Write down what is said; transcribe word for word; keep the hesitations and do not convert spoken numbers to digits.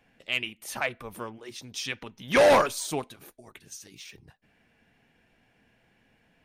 any type of relationship with your sort of organization.